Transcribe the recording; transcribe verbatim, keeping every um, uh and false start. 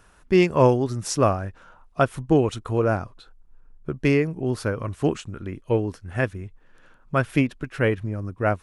Being old and sly, I forbore to call out, but being also unfortunately old and heavy, my feet betrayed me on the gravel.